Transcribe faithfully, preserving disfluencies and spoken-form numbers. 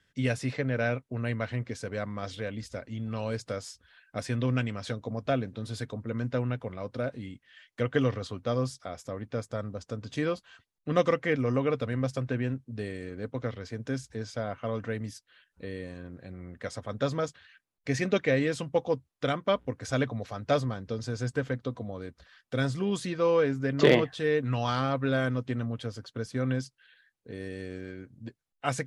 y así generar una imagen que se vea más realista y no estás haciendo una animación como tal. Entonces se complementa una con la otra y creo que los resultados hasta ahorita están bastante chidos. Uno creo que lo logra también bastante bien de, de épocas recientes, es a Harold Ramis en, en Cazafantasmas, que siento que ahí es un poco trampa porque sale como fantasma, entonces este efecto como de translúcido, es de noche, sí. no habla, no tiene muchas expresiones, eh, de, hace